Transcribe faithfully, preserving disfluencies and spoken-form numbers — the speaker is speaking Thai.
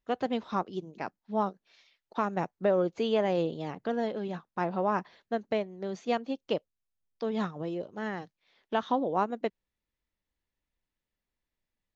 ก็จะมีความอินกับพวกความแบบไบโอโลจีอะไรอย่างเงี้ยก็เลยเอออยากไปเพราะว่ามันเป็นมิวเซียมที่เก็บตัวอย่างไว้เยอะมากแล้วเขาบอกว่ามันเป็น